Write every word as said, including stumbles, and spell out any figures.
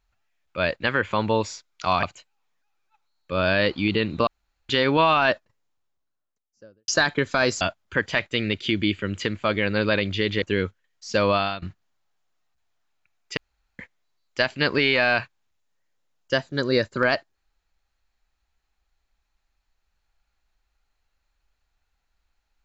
but never fumbles. Off. But you didn't block J Watt. So they're sacrifice uh, protecting the Q B from Tim Fugger, and they're letting J J through. So um, definitely, uh, definitely a threat.